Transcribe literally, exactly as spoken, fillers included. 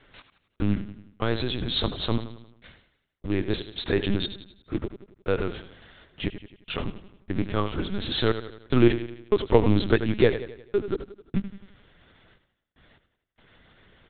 And why is this some some we at this stage in this group of from the encounter is necessarily those problems that you get.